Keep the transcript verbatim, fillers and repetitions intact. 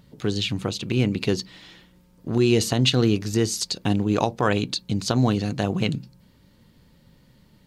position for us to be in, because we essentially exist and we operate in some ways at their whim.